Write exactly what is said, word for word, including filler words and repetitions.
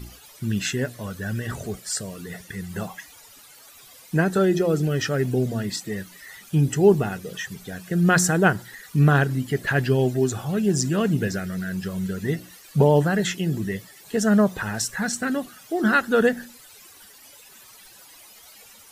میشه آدم خودصالح پندار. نتایج آزمایش‌های بومایستر اینطور برداشت میکرد که مثلا مردی که تجاوزهای زیادی به زنان انجام داده باورش این بوده که زنها پست هستن و اون حق داره